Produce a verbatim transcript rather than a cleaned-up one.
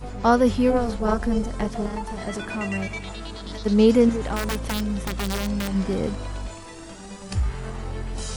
All the heroes welcomed Atalanta as a comrade, and the maiden did all the things that the young men did.